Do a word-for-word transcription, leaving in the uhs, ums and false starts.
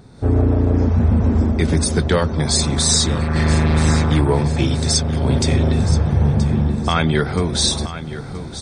If it's the darkness you seek, you won't be disappointed. I'm your host.